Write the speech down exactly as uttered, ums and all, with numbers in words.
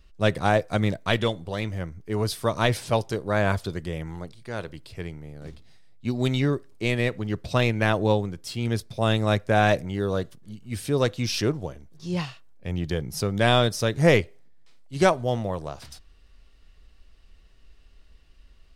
Like, I, I mean, I don't blame him. It was from, I felt it right after the game. I'm like, you got to be kidding me. Like, you, when you're in it, when you're playing that well, when the team is playing like that, and you're like, you feel like you should win. Yeah. And you didn't. So now it's like, hey, you got one more left.